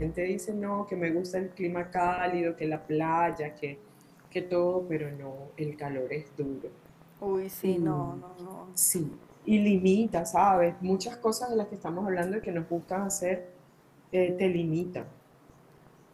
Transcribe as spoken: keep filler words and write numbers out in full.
gente dice, no, que me gusta el clima cálido, que la playa, que, que todo, pero no, el calor es duro. Uy, sí, y, no, no, no. Sí, y limita, ¿sabes? Muchas cosas de las que estamos hablando y que nos gustan hacer, eh, te limitan.